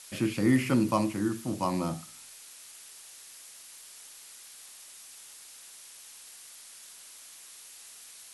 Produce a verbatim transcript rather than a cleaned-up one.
是谁是胜方，谁是负方呢？